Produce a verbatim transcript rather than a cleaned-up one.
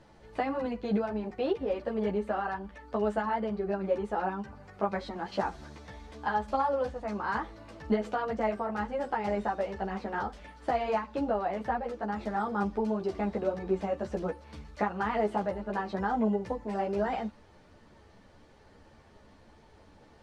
Saya memiliki dua mimpi, yaitu menjadi seorang pengusaha dan juga menjadi seorang profesional chef. Uh, setelah lulus S M A dan setelah mencari informasi tentang Elizabeth International, saya yakin bahwa Elizabeth International mampu mewujudkan kedua mimpi saya tersebut. Karena Elizabeth International memupuk nilai-nilai